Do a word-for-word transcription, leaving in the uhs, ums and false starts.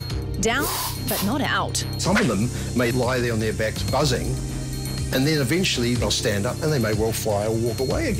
Down, but not out. Some of them may lie there on their backs buzzing, and then eventually they'll stand up and they may well fly or walk away again.